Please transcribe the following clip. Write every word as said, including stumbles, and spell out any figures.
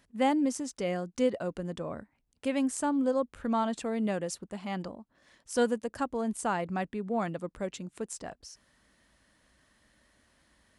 Then Missus Dale did open the door, giving some little premonitory notice with the handle, so that the couple inside might be warned of approaching footsteps.